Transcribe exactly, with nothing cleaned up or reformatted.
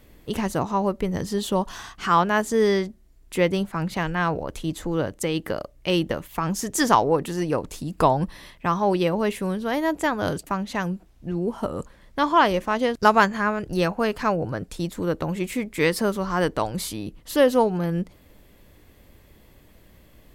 一开始的话会变成是说，好，那是决定方向，那我提出了这个 A 的方式，至少我就是有提供，然后也会询问说，诶，那这样的方向如何？那后来也发现老板他们也会看我们提出的东西去决策说他的东西，所以说我们